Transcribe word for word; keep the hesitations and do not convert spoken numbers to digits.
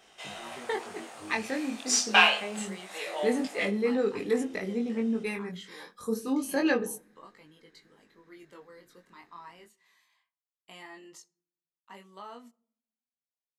عشان يحس بالحنين لازم تقلله لازم تقللي منه جامد خصوصا لو بس book, I needed to like read the words with my eyes. And I love